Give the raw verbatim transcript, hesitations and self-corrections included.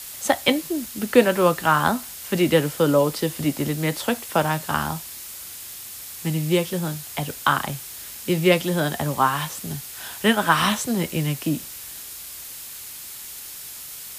så enten begynder du at græde, fordi det har du fået lov til, fordi det er lidt mere trygt for dig at græde. Men i virkeligheden er du ej. I virkeligheden er du rasende. Og den rasende energi,